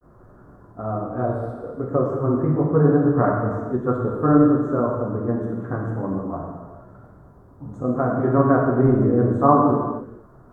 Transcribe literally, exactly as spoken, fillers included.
Uh, as, because when people put it into practice, it just affirms itself and begins to transform the life. Sometimes you don't have to be in solitude